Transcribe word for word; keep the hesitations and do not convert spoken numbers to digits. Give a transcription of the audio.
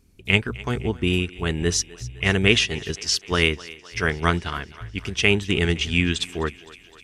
The anchor point will be when this animation is displayed during runtime. You can change the image used for